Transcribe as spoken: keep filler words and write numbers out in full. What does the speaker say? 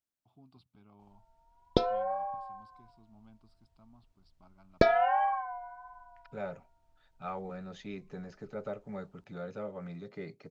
juntos, pero bueno, hacemos que esos momentos que estamos pues valgan la pena. Claro. Ah, bueno, sí, tenés que tratar como de cultivar esa familia que, que